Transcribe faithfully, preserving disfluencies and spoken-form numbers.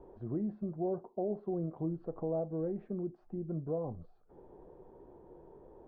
His recent work also includes a collaboration with Stephen Brahms.